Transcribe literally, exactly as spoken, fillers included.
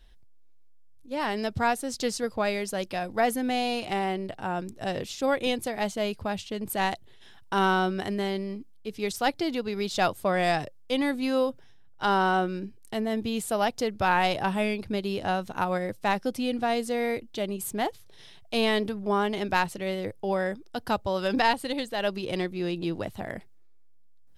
Yeah, and the process just requires like a resume and um, a short answer essay question set. Um, and then if you're selected, you'll be reached out for an interview um, and then be selected by a hiring committee of our faculty advisor, Jenny Smith, and one ambassador or a couple of ambassadors that'll be interviewing you with her.